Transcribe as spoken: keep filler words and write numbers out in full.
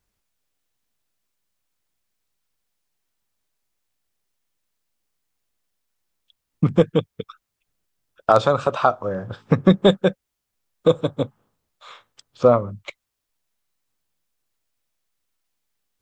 عشان خد حقه يعني. فاهمك.